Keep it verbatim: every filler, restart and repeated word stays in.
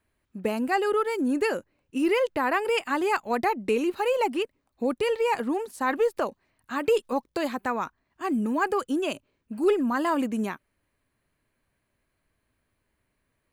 ᱵᱮᱝᱜᱟᱞᱩᱨᱩ ᱨᱮ ᱧᱤᱫᱟᱹ ᱤᱨᱟᱹᱞ ᱴᱟᱲᱟᱝ ᱨᱮ ᱟᱞᱮᱭᱟᱜ ᱚᱰᱟᱨ ᱰᱮᱞᱤᱵᱷᱟᱨᱤᱭ ᱞᱟᱹᱜᱤᱫ ᱦᱳᱴᱮᱞ ᱨᱮᱭᱟᱜ ᱨᱩᱢ ᱥᱟᱨᱵᱷᱤᱥ ᱫᱚ ᱟᱹᱰᱤ ᱚᱠᱛᱚᱭ ᱦᱟᱛᱟᱣᱟ ᱟᱨ ᱱᱚᱶᱟ ᱫᱚ ᱤᱧᱮ ᱜᱩᱞᱢᱟᱞᱟᱣ ᱞᱤᱫᱤᱧᱟ ᱾